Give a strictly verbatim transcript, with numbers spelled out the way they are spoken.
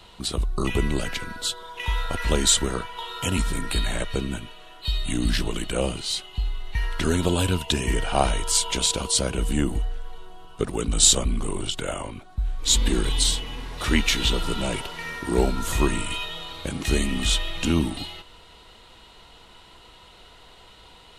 of urban legends, a place where anything can happen and usually does. During the light of day, it hides just outside of view, but when the sun goes down, spirits, creatures of the night, roam free, and things do